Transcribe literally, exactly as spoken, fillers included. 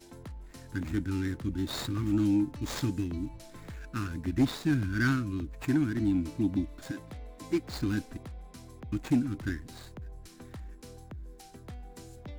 Takže byl jakoby slavnou osobou. A když se hrálo v činoherním klubu před x lety Zločin a trest,